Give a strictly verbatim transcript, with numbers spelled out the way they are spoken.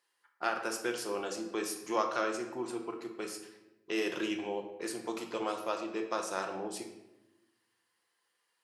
hartas personas y pues yo acabé ese curso porque pues el ritmo es un poquito más fácil de pasar música